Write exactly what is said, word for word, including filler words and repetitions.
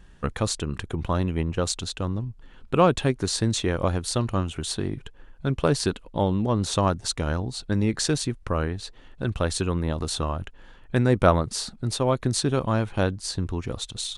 accustomed to complain of injustice done them, but I take the censure I have sometimes received and place it on one side the scales, and the excessive praise, and place it on the other side, and they balance, and so I consider I have had simple justice.